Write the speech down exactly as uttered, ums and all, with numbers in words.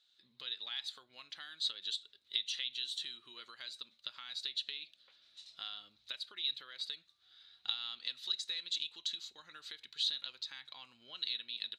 but it lasts for one turn, so it just it changes to whoever has the, the highest H P. Um, that's pretty interesting. Um, inflicts damage equal to four hundred fifty percent of attack on one enemy and